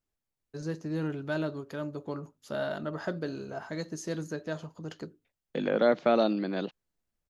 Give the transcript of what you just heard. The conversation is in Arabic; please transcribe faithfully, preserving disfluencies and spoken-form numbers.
ازاي تدير البلد والكلام ده كله، فانا بحب الحاجات السير الذاتيه عشان خاطر كده. القرايه فعلا من